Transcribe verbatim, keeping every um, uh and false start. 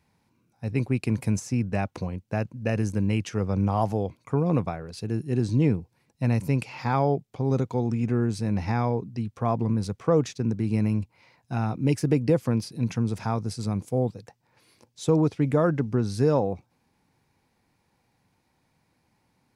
I think we can concede that point. That that is the nature of a novel coronavirus. It is, it is new. And I think how political leaders and how the problem is approached in the beginning uh, makes a big difference in terms of how this is unfolded. So with regard to Brazil,